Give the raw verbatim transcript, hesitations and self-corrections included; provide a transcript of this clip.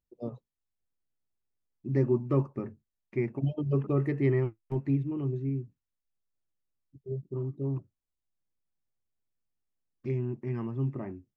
The Good Doctor, que es como un doctor que tiene autismo, no sé si de pronto en, en Amazon Prime.